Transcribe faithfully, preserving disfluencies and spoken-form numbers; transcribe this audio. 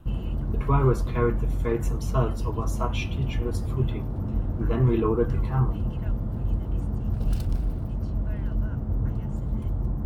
The drivers carried the freights themselves over such treacherous footing, and then reloaded the camera.